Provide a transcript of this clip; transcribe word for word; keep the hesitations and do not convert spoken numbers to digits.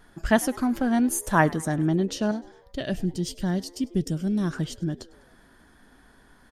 Pressekonferenz teilte sein Manager der Öffentlichkeit die bittere Nachricht mit.